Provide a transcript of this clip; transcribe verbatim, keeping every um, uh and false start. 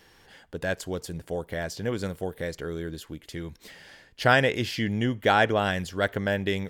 but that's what's in the forecast, and it was in the forecast earlier this week too. China issued new guidelines recommending